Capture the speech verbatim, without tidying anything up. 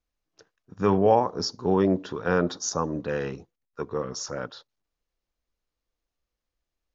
"The war is going to end some day," the girl said.